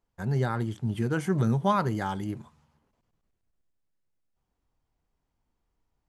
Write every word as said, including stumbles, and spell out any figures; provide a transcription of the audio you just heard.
钱的压力，你觉得是文化的压力吗？